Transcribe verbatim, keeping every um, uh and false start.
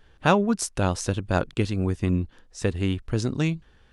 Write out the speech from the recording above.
How wouldst thou set about getting within? said he, presently.